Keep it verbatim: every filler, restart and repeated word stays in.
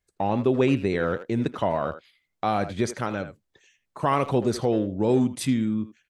on the way there in the car uh, to just kind of chronicle this whole road to